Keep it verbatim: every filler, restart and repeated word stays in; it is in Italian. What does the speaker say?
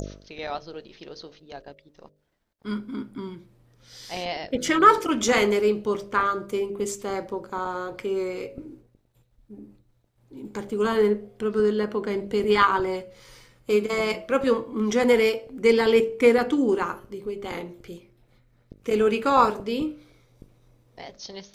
scriveva solo di filosofia, capito? Mm, mm, mm. E, E c'è un mm, altro genere importante in quest'epoca che, in particolare nel- proprio dell'epoca imperiale, ed è proprio un genere della letteratura di quei tempi. Te lo ricordi? beh, ce ne